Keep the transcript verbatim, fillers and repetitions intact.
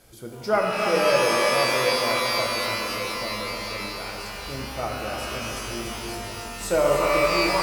So with the drum kit, in progress in this region. So if you want